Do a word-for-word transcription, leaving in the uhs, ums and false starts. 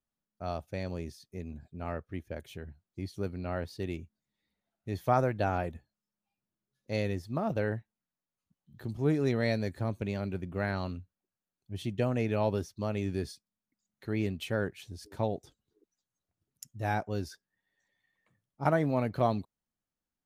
uh, families in Nara Prefecture. He used to live in Nara City. His father died, and his mother completely ran the company under the ground. But she donated all this money to this Korean church, this cult. That was, I don't even want to call them